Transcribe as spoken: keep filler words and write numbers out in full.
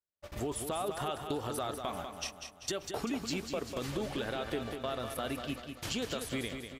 वो साल था दो हज़ार पाँच, जब खुली जीप पर बंदूक लहराते मुख्तार अंसारी की ये तस्वीरें